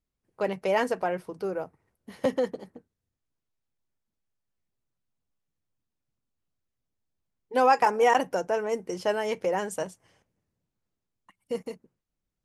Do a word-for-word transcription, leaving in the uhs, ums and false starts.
con esperanza para el futuro. No va a cambiar totalmente, ya no hay esperanzas.